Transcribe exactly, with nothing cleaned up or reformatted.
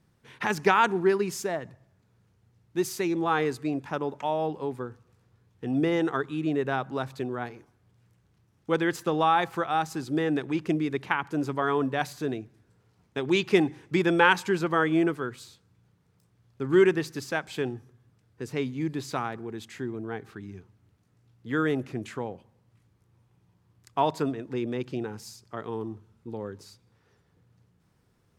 Has God really said? This same lie is being peddled all over, and men are eating it up left and right. Whether it's the lie for us as men that we can be the captains of our own destiny, that we can be the masters of our universe. The root of this deception is, hey, you decide what is true and right for you. You're in control. Ultimately making us our own lords.